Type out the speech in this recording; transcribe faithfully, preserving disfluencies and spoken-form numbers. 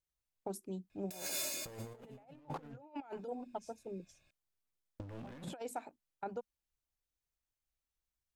حسني مبارك. للعلم كلهم عندهم محطات في النص، عندهم ايه؟ مفيش رئيس أح- عندهم